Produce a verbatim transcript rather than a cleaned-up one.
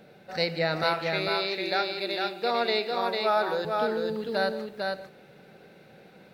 Très bien marché, la grille dans les grands voiles, tout à tout à